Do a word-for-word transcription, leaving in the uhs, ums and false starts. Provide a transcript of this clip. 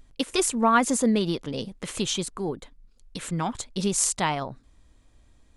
If this rises immediately, the fish is good. If not, it is stale.